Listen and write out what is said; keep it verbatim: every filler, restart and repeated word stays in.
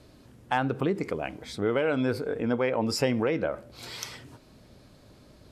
and the political language. We were in, this, in a way on the same radar.